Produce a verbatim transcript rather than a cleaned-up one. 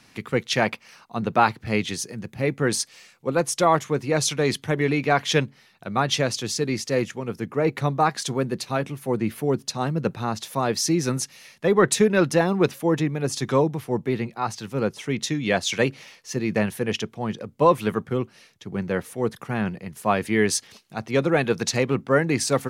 A quick check on the back pages in the papers. Well, let's start with yesterday's Premier League action. Manchester City staged one of the great comebacks to win the title for the fourth time in the past five seasons. They were two nil down with fourteen minutes to go before beating Aston Villa three two yesterday. City then finished a point above Liverpool to win their fourth crown in five years. At the other end of the table, Burnley suffered